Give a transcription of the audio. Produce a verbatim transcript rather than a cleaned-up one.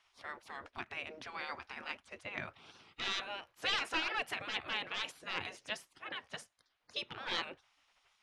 for, for what they enjoy or what they like to do. Um, so yeah, so I would say my, my advice to that is just kind of just keep on